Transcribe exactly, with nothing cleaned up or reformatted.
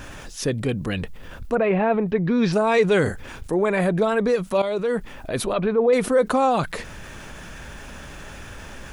said Gudbrand. "But I haven't a goose either, for when I had gone a bit farther, I swapped it away for a cock."